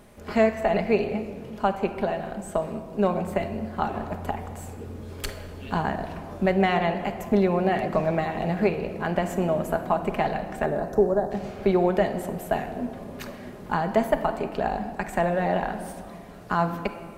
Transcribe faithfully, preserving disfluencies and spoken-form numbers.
Högsta energi partiklarna som någonsin har upptäckts. Uh, med mer än ett miljoner gånger mer energi än det som nås av partikelacceleratorer på jorden som CERN. Uh, dessa partiklar accelereras av